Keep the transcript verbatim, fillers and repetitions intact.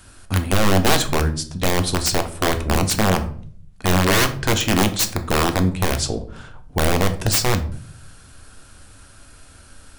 On hearing these words, the damsel set forth once more, and walked till she reached the golden castle, well of the sun.